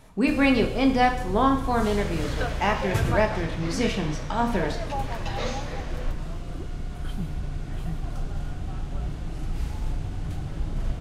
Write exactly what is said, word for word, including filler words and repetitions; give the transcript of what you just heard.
We bring you in-depth, long-form interviews with actors, directors, musicians, authors.